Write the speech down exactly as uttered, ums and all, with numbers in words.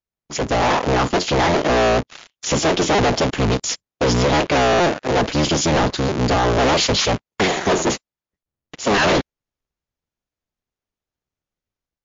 et cetera. Mais en fait, au final, euh, c'est ça qui s'est adapté le plus vite. Et je dirais que la plus difficile dans tout, dans, voilà, c'est le chien. c'est, c'est ah oui.